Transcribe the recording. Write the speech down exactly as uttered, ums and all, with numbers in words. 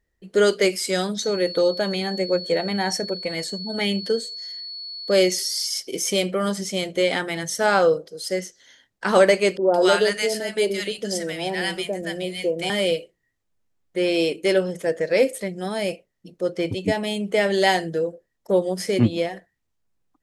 protección, sobre todo también ante cualquier amenaza, porque en esos momentos, pues siempre uno se siente amenazado. Entonces, ahora que tú Tú hablas de hablas eso de de eso de meteoritos, se meteoritos, me se me viene viene a a la la mente mente también también el el tema tema de, de, de los extraterrestres, ¿no? De, hipotéticamente hablando, ¿cómo sería